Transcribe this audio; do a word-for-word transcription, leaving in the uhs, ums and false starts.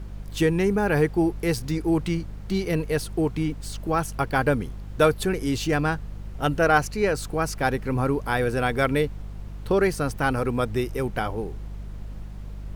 चेन्नईमा रहेको SDOT TNSOT squash अकादमी दक्षिण एसियामा अन्तर्राष्ट्रिय स्क्वास कार्यक्रमहरू आयोजना गर्ने थोरै संस्थानहरूमध्ये एउटा हो।